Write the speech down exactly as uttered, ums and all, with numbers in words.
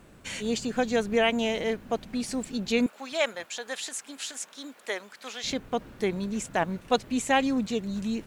Jeśli chodzi o zbieranie podpisów i dziękujemy przede wszystkim wszystkim tym, którzy się pod tymi listami podpisali, udzielili